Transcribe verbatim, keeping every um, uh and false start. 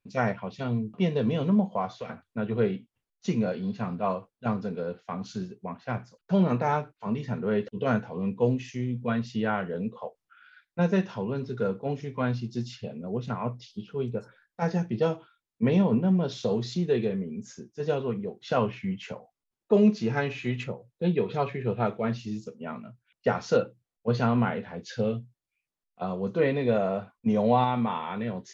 债好像变得没有那么划算，那就会进而影响到让整个房市往下走。通常大家房地产都会不断的讨论供需关系啊、人口。那在讨论这个供需关系之前呢，我想要提出一个大家比较没有那么熟悉的一个名词，这叫做有效需求。供给和需求跟有效需求它的关系是怎么样呢？假设我想要买一台车，呃，我对那个牛啊马啊那种